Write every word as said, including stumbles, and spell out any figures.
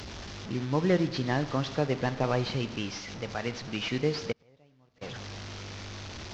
L'immoble original consta de planta baixa i pis, de parets gruixudes de pedra i morter.